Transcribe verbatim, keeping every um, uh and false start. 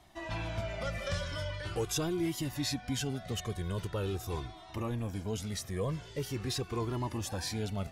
Ο Τσάρλι έχει αφήσει πίσω του το σκοτεινό του παρελθόν. Πρώην οδηγός ληστειών, έχει μπει σε πρόγραμμα προστασίας μαρτύρων.